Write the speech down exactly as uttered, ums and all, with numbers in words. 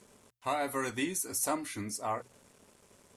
However, these assumptions are